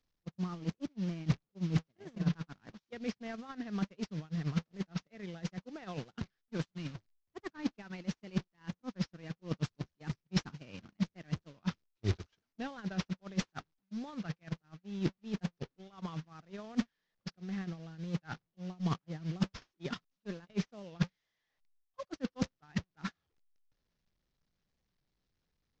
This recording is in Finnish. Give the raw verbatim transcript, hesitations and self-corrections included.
mutta malli pinneen kummittelee siellä takaraivossa. Ja miksi meidän vanhemmat ja isovanhemmat on taas erilaisia kuin me ollaan. Just niin. Tätä kaikkea meille selittää professori ja kulutustutkija Visa Heinonen. Tervetuloa. Kiitoksia. Me ollaan tässä podissa monta kertaa viitattu laman varjoon, koska mehän ollaan niitä lama-ajan lapsia. Kyllä, eikö olla? Onko se totta, että